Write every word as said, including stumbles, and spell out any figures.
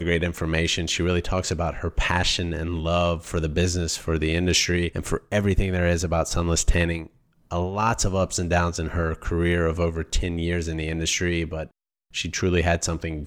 great information. She really talks about her passion and love for the business, for the industry, and for everything there is about sunless tanning. Uh, lots of ups and downs in her career of over ten years in the industry, but she truly had something